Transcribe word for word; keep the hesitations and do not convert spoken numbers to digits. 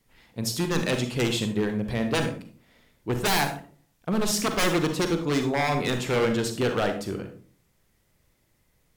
and student education during the pandemic. With that, I'm going to skip over the typically long intro and just get right to it.